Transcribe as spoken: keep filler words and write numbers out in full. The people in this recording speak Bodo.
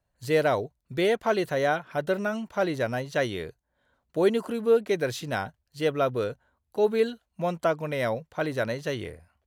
जेराव बे फालिथाइया हादोरनां फालिजानाय जायो, बयनिख्रुइबो गेदेरसिना जेब्लाबो क'विल म'न्टागनेआव फालिजानाय जायो।